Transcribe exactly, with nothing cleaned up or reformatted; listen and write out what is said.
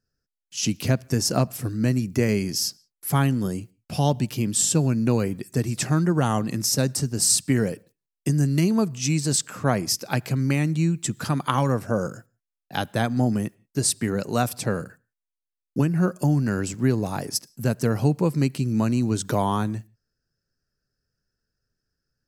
She kept this up for many days. Finally, Paul became so annoyed that he turned around and said to the spirit, "In the name of Jesus Christ, I command you to come out of her." At that moment, the spirit left her. When her owners realized that their hope of making money was gone,